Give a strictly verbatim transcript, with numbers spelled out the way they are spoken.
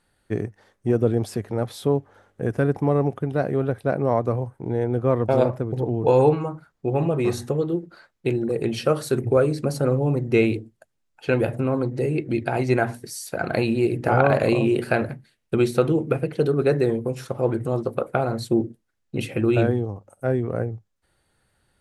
إيه، يقدر يمسك نفسه. إيه، تالت مرة ممكن لا، يقول لك لا نقعد اهو ن- نجرب زي ما انت اه بتقول. وهم وهم بيصطادوا ال- الشخص الكويس مثلا وهو متضايق، عشان بيعرف ان هو متضايق بيبقى عايز ينفس عن اي تع... اه اه اي خنقه. فبيصطادوه. بفكرة دول بجد ما بيكونش صحاب، بيكونوا اصدقاء فعلا سوء، مش حلوين. ايوه ايوه ايوه.